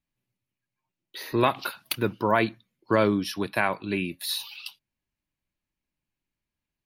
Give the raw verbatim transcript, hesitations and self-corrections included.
Pluck the bright rose without leaves.